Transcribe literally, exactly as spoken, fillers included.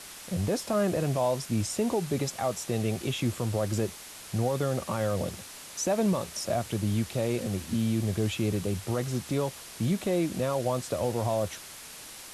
And this time it involves the single biggest outstanding issue from Brexit, Northern Ireland. Seven months after the U K and the E U negotiated a Brexit deal, the U K now wants to overhaul a